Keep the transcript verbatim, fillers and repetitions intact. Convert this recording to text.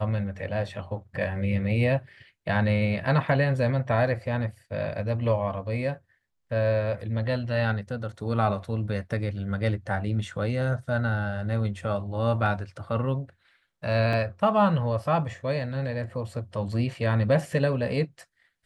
طمن، ما تقلقش، اخوك مية مية. يعني انا حاليا زي ما انت عارف يعني في اداب لغة عربية. فالمجال ده يعني تقدر تقول على طول بيتجه للمجال التعليمي شوية، فانا ناوي ان شاء الله بعد التخرج. آه، طبعا هو صعب شوية ان انا الاقي فرصة توظيف يعني، بس لو لقيت